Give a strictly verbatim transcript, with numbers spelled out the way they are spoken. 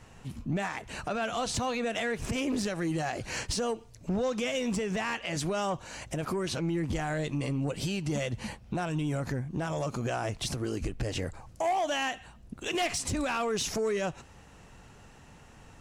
Matt, about us talking about Eric Thames every day. So we'll get into that as well. And, of course, Amir Garrett and, and what he did. Not a New Yorker, not a local guy, just a really good pitcher. All that next two hours for you.